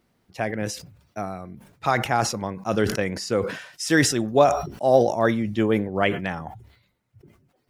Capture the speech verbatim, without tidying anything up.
Protagonist um, podcast, among other things. So seriously, what all are you doing right now?